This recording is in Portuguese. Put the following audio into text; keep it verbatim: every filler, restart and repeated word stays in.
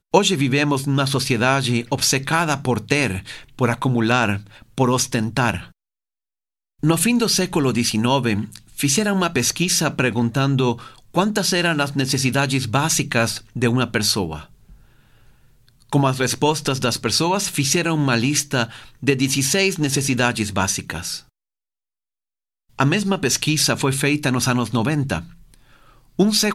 Hoje vivemos numa sociedade obcecada por ter, por acumular, por ostentar. No fim do século dezenove, fizeram uma pesquisa perguntando quantas eram as necessidades básicas de uma pessoa. Com as respostas das pessoas, fizeram uma lista de dezesseis necessidades básicas. A mesma pesquisa foi feita nos anos noventa. Um século